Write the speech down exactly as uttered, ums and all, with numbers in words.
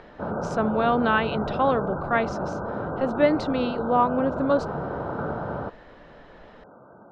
Some well-nigh intolerable crisis has been to me long one of the most